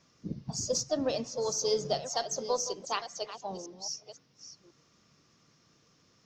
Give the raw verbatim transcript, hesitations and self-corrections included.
A system reinforces the acceptable syntactic forms.